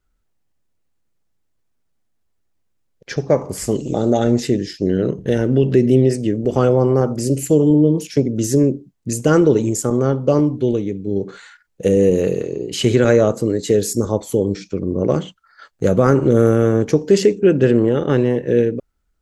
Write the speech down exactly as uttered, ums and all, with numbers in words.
Çok haklısın. Ben de aynı şeyi düşünüyorum. Yani bu dediğimiz gibi bu hayvanlar bizim sorumluluğumuz. Çünkü bizim bizden dolayı, insanlardan dolayı bu e, şehir hayatının içerisinde hapsolmuş durumdalar. Ya ben e, çok teşekkür ederim ya. Hani e,